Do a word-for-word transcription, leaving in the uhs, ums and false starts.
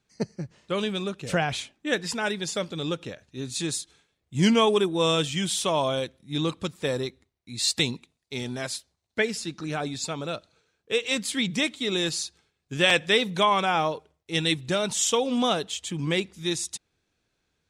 Don't even look at Trash. it. Yeah, it's not even something to look at. It's just, you know what it was. You saw it. You look pathetic. You stink. And that's basically how you sum it up. It, it's ridiculous that they've gone out and they've done so much to make this team.